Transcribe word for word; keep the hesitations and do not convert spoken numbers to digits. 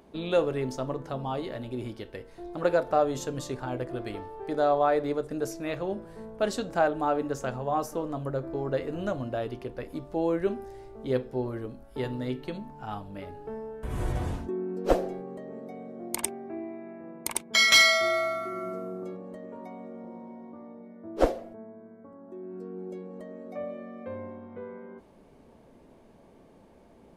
എല്ലാവരെയും സമൃദ്ധമായി അനുഗ്രഹിക്കട്ടെ. നമ്മുടെ കർത്താവ് ഈശോ മിശിഹായുടെ കൃപയും പിതാവായ ദൈവത്തിൻ്റെ സ്നേഹവും പരിശുദ്ധാത്മാവിൻ്റെ സഹവാസവും നമ്മുടെ കൂടെ എന്നും ഉണ്ടായിരിക്കട്ടെ, ഇപ്പോഴും എപ്പോഴും എന്നേക്കും. ആമേൻ.